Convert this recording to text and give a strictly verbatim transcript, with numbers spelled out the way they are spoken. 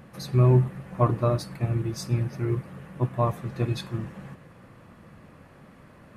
Smoke or dust can be seen through a powerful telescope.